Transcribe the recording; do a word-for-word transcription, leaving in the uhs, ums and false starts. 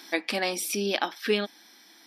Can I see a film